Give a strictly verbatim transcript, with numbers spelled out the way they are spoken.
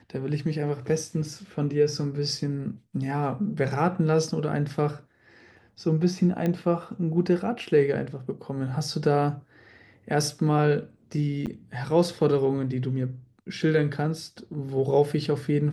Da will ich mich einfach bestens von dir so ein bisschen, ja, beraten lassen oder einfach so ein bisschen einfach gute Ratschläge einfach bekommen. Hast du da erstmal die Herausforderungen, die du mir schildern kannst, worauf ich auf jeden